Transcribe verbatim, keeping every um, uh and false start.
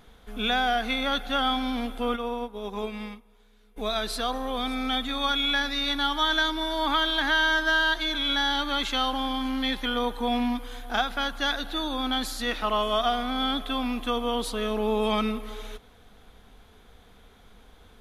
لاهية قلوبهم وأسروا النجوى الذين ظلموا هل هذا إلا بشر مثلكم أفتأتون السحر وأنتم تبصرون